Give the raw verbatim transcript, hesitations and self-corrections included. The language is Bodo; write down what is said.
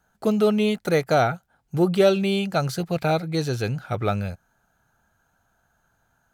कुंडनी ट्रेकआ बुग्यालनि गांसोफोथार गेजेरजों हाबलाङो।